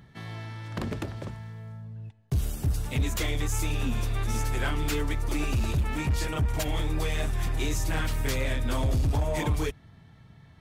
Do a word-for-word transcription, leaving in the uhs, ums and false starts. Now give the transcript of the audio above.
In this game it seems that I'm lyrically reaching a point where it's not fair no more. Hit 'em with